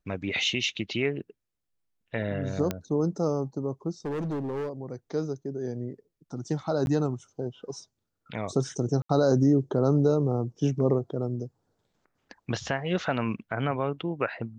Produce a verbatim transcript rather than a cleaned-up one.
ما بيحشيش كتير. آه. بالظبط، وانت بتبقى قصة برضو اللي هو مركزة كده يعني. ثلاثين حلقة دي انا ما بشوفهاش اصلا. آه. مسلسل ثلاثين حلقة دي والكلام ده ما فيش بره الكلام ده. بس عارف، انا انا برضو بحب